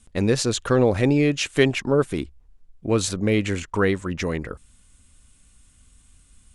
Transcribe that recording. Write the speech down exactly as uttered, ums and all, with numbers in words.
And this is Colonel Heneage Finch Murphy, was the Major's grave rejoinder.